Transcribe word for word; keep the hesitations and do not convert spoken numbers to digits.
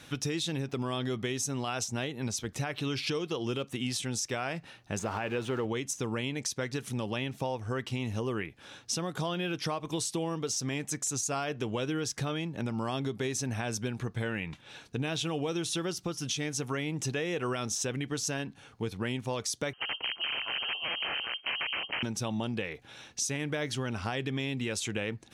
Precipitation hit the Morongo Basin last night in a spectacular show that lit up the eastern sky as the high desert awaits the rain expected from the landfall of Hurricane Hilary. Some are calling it a tropical storm, but semantics aside, the weather is coming and the Morongo Basin has been preparing. The National Weather Service puts the chance of rain today at around seventy percent, with rainfall expected until Monday. Sandbags were in high demand yesterday.